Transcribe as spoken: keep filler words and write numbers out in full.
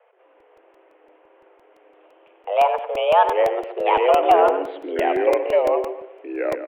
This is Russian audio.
Лена смеется, я трудню, я трудню.